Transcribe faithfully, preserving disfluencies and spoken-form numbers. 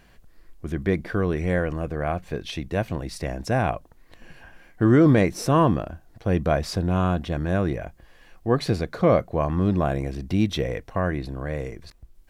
With her big curly hair and leather outfit, she definitely stands out. Her roommate, Salma, played by Sanaa Jamilia, works as a cook while moonlighting as a D J at parties and raves.